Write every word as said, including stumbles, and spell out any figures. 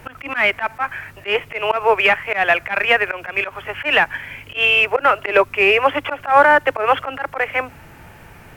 última etapa de este nuevo viaje a la Alcarria de don Camilo José Cela. Y bueno, de lo que hemos hecho hasta ahora te podemos contar, por ejemplo,